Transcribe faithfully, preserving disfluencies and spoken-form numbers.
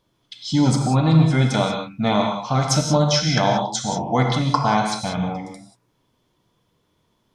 He was born in Verdun, now part of Montreal, to a working-class family.